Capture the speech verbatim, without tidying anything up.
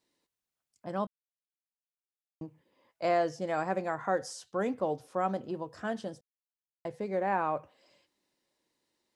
I don't as, you know, having our hearts sprinkled from an evil conscience, I figured out